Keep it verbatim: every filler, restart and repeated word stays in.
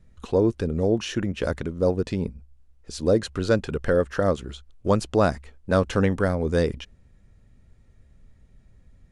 clothed in an old shooting jacket of velveteen. His legs presented a pair of trousers, once black, now turning brown with age.